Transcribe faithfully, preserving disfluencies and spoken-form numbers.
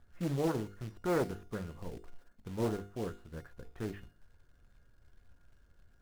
Few mortals can spare the spring of hope, the motive force of expectation.